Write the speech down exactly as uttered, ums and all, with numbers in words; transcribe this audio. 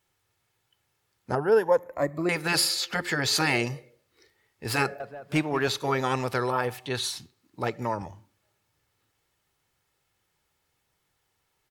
Now, really what I believe this scripture is saying is that people were just going on with their life just like normal.